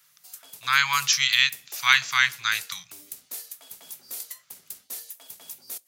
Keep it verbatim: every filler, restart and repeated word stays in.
nine one three eight five five nine two.